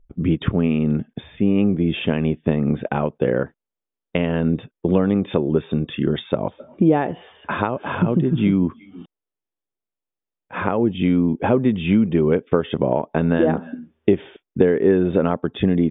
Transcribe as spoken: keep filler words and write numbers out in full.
between seeing these shiny things out there and learning to listen to yourself. Yes. How how did you how would you how did you do it, first of all? And then yeah. if there is an opportunity